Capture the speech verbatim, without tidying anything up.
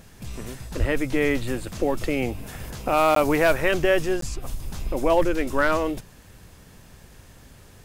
Mm-hmm. And heavy gauge is fourteen. Uh, we have hemmed edges, welded and ground